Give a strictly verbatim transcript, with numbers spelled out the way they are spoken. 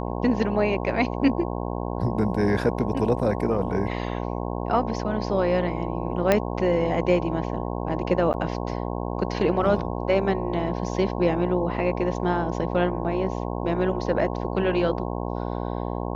تنزل ميه كمان. ده انت خدت بطولات على كده ولا ايه؟ اه بس وانا صغيرة يعني لغاية اعدادي مثلا، بعد كده وقفت. كنت في الامارات اه. دايما في الصيف بيعملوا حاجة كده اسمها صيفورة المميز، بيعملوا مسابقات في كل رياضة.